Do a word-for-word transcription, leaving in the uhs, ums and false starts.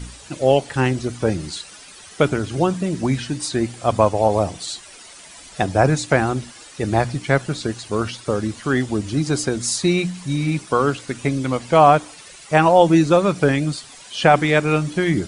all kinds of things. But there's one thing we should seek above all else, and that is found in Matthew chapter six, verse thirty-three, where Jesus said, "Seek ye first the kingdom of God, and all these other things shall be added unto you."